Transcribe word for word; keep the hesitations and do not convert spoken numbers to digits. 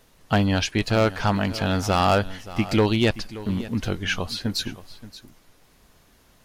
Ein Jahr später kam ein kleiner Saal, die Gloriette, im Untergeschoss hinzu.